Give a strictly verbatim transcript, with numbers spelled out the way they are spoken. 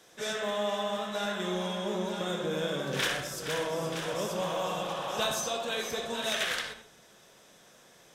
به ما نیومده دست کن رضا دستاتو ای تکون نده